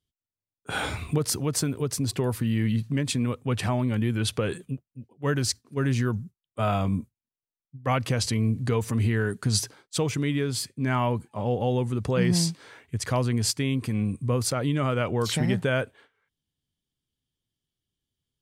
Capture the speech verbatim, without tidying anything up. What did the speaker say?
what's what's in what's in store for you? You mentioned what, what how long you're gonna do this, but where does where does your um, broadcasting go from here? Because social media is now all, all over the place. Mm-hmm. It's causing a stink, and both sides. You know how that works. Sure. We get that.